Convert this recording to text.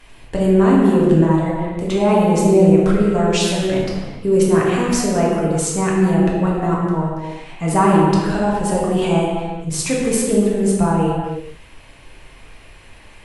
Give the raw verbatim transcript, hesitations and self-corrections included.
But in my view of the matter, the dragon is merely a pretty large serpent, who is not half so likely to snap me up at one mouthful as I am to cut off his ugly head and strip the skin from his body.